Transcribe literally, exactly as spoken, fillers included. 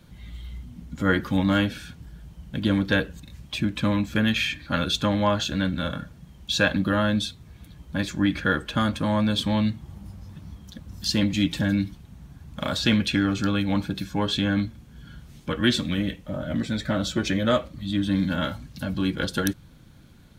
Very cool knife. Again with that two-tone finish, kind of the stonewash and then the satin grinds. Nice recurved tanto on this one. Same G ten, uh, same materials really, one fifty-four C M. But recently, uh, Emerson's kind of switching it up. He's using, uh, I believe, S thirty.